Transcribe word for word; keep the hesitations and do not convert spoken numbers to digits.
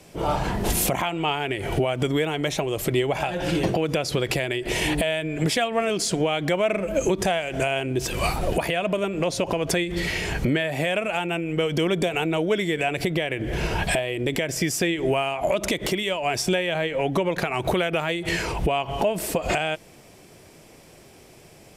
فرحان معاني وددوينها مشان وذا فدية واحد قوداس وذا كاني ميشيل رونالدز وجبر وتا وحياة بدن نصو قبطي مهر أنا دولة أنا أول جد أنا كجارين نجار سيسي وعدك كلية وأسلايا هاي أو قبل كان عن كل هذا هاي وقف